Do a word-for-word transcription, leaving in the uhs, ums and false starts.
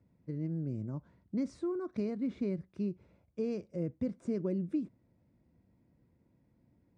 nemmeno nessuno che ricerchi e eh, persegua il vizio